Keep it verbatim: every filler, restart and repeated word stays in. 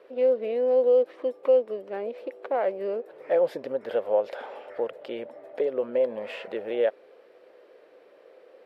Eu venho danificado. É um sentimento de revolta, porque pelo menos deveria